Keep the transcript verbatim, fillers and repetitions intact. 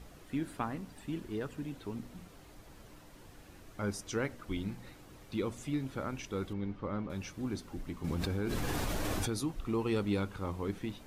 Viel Feind, viel eher für die Tunden? Als Drag Queen, die auf vielen Veranstaltungen vor allem ein schwules Publikum unterhält, versucht Gloria Viagra häufig,